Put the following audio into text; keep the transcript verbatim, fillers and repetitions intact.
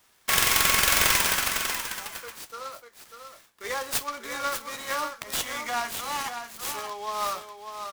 Fixed up, fixed up. But yeah, I just want to do that video and show you guys that. So, uh...